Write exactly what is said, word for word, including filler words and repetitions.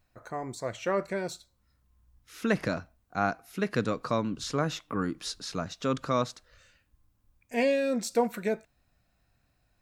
com slash Jodcast. Flickr at flickr.com slash groups slash Jodcast. And don't forget